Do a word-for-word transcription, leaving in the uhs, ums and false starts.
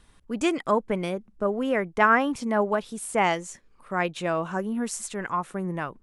We didn't open it, but we are dying to know what he says," cried Jo, hugging her sister and offering the note.